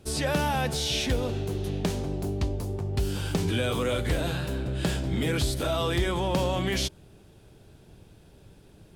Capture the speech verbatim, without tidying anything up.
Отсчет для врага, мир стал его мешать.